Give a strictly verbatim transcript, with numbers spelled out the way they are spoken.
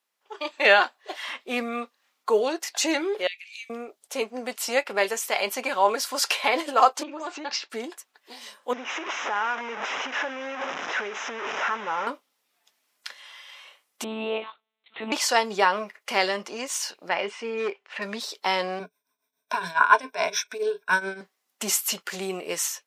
Ja, im Gold Gym ja. im zehnten Bezirk, weil das der einzige Raum ist, wo es keine laute Musik spielt. Und ich sitze da mit Tiffany, Tracy und Hannah, die für mich so ein Young Talent ist, weil sie für mich ein Paradebeispiel an Disziplin ist.